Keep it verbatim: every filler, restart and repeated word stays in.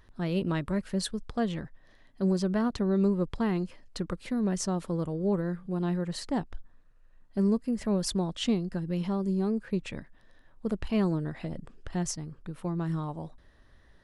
I ate my breakfast with pleasure, and was about to remove a plank to procure myself a little water when I heard a step, and looking through a small chink I beheld a young creature, with a pail on her head, passing before my hovel.